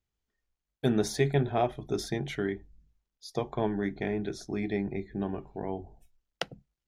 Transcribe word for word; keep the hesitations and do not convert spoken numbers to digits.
In the second half of the century, Stockholm regained its leading economic role.